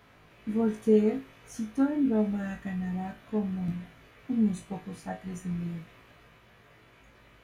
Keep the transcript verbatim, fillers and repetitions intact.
Voltaire citó en broma a Canadá como "unos pocos acres de nieve".